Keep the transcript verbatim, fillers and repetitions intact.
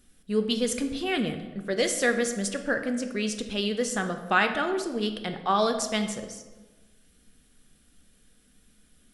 You will be his companion, and for this service, Mister Perkins agrees to pay you the sum of five dollars a week and all expenses.